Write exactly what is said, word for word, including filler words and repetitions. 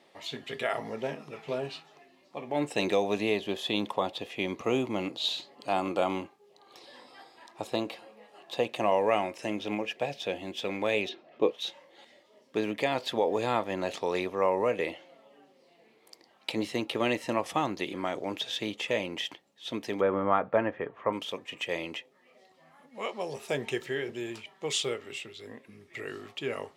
I seem to get on with it, the place. But one thing, over the years we've seen quite a few improvements, and um, I think taken all around things are much better in some ways. But with regard to what we have in Little Hever already, can you think of anything offhand that you might want to see changed? Something where we might benefit from such a change? Well, well I think if you, the bus service was improved, you know,